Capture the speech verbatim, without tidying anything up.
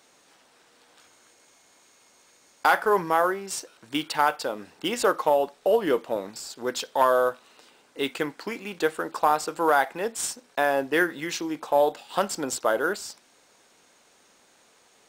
Achromares vittatum. These are called oleopones, which are a completely different class of arachnids, and they're usually called huntsman spiders.